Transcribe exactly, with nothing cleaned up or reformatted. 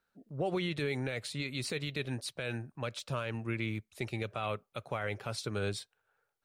What were you doing next? You, you said you didn't spend much time really thinking about acquiring customers.